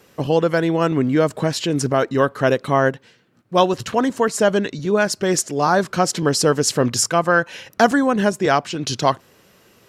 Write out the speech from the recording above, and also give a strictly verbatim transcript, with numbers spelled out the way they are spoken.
a hold of anyone when you have questions about your credit card? Well, with twenty-four seven U S-based live customer service from Discover, everyone has the option to talk